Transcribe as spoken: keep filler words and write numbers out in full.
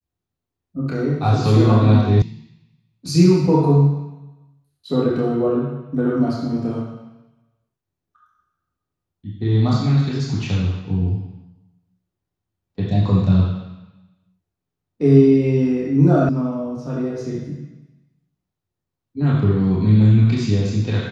Ok, ¿Has pues oído hablar de eso? em, sí, un poco, sobre todo igual de lo que me has comentado. Y que más o menos que has escuchado o que te han contado. Eh, no, no sabría decirte. Bueno, pero me imagino que si has interactuado